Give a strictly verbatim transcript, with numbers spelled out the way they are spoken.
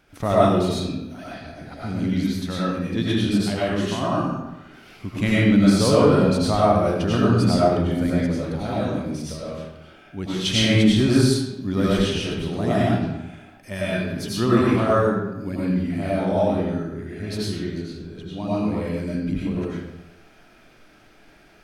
father was, I'm going to use the term, indigenous Irish farmer who came to Minnesota and was taught by Germans how to do things like tiling and stuff, which changed his relationship to the land. And it's really hard when you have all your, your history is one way, and then people are